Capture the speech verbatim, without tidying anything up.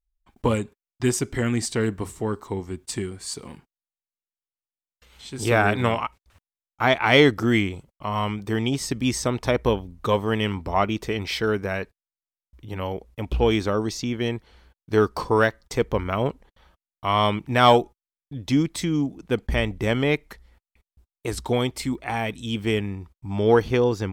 But this apparently started before COVID too, so. Yeah, really no, I, I agree. Um, there needs to be some type of governing body to ensure that, you know, employees are receiving their correct tip amount. Um, now, due to the pandemic, is going to add even more hills and